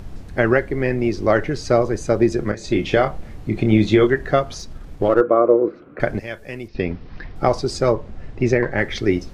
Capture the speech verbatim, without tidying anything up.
I recommend these larger cells. I sell these at my seed shop. You can use yogurt cups, water bottles, cut in half, anything. I also sell, these are actually